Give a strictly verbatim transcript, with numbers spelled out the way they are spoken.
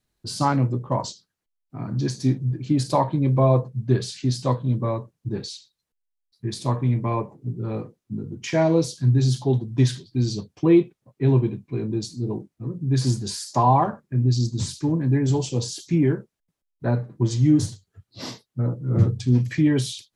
the sign of the cross. Uh, just to, he's talking about this. He's talking about this. He's talking about the, the, the chalice, and this is called the discus. This is a plate, elevated plate. This little. This is the star, and this is the spoon, and there is also a spear that was used uh, uh, to pierce